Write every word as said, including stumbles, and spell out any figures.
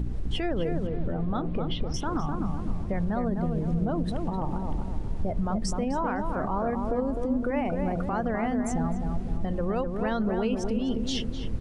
Surely, for a monkish song, their melody is most odd. Yet monks they are, for all are clothed in grey, like Father Anselm, and a rope round the waist of each.